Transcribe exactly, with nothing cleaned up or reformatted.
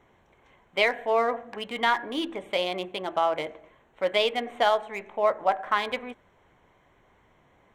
Therefore, we do not need to say anything about it, for they themselves report what kind of